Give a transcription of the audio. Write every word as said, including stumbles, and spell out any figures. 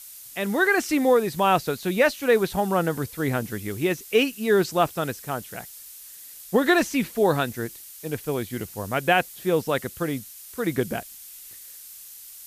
And we're going to see more of these milestones. So yesterday was home run number three hundred, Hugh. He has eight years left on his contract. We're going to see four hundred in a Phillies uniform. That feels like a pretty, pretty good bet.